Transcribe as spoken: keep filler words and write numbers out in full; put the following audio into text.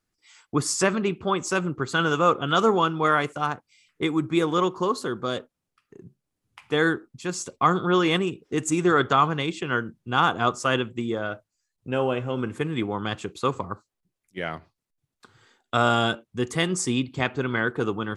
with seventy point seven percent of the vote. Another one where I thought it would be a little closer, but there just aren't really any. It's either a domination or not outside of the uh, No Way Home Infinity War matchup so far. Yeah. Uh, the ten seed Captain America, the Winter